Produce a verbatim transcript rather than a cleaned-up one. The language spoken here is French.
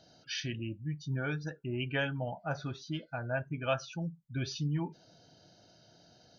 chez les butineuses est également associée à l'intégration de signaux